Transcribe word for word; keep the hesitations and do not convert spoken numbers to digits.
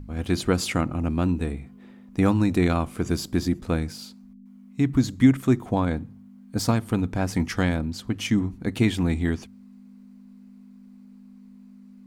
at his restaurant on a Monday, the only day off for this busy place. It was beautifully quiet, aside from the passing trams, which you occasionally hear through.